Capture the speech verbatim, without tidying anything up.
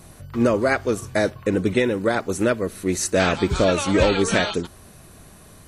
No, rap was, at in the beginning, rap was never freestyle because you always had to